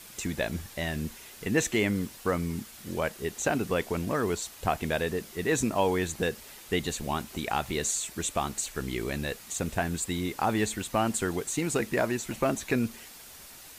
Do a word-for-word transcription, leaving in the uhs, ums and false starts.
to them. And in this game, from what it sounded like when Laura was talking about it, it, it isn't always that they just want the obvious response from you, and that sometimes the obvious response, or what seems like the obvious response, can